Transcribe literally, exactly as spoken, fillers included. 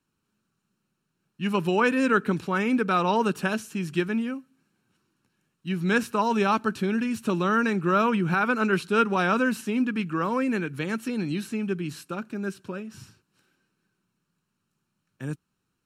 You've avoided or complained about all the tests he's given you. You've missed all the opportunities to learn and grow. You haven't understood why others seem to be growing and advancing and you seem to be stuck in this place. And it's